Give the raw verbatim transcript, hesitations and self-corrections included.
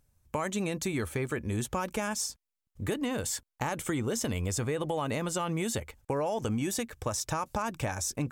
Barging into your favorite news podcasts? Good news. Ad-free listening is available on Amazon Music for all the music plus top podcasts, including